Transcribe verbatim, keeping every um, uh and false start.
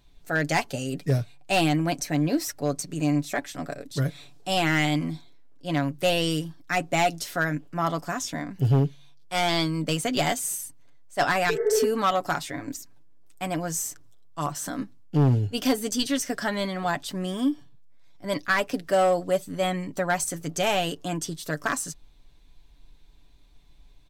for a decade yeah. and went to a new school to be the instructional coach. Right. And, you know, they, I begged for a model classroom mm-hmm. and they said yes. So I got two model classrooms and it was awesome mm. because the teachers could come in and watch me and then I could go with them the rest of the day and teach their classes.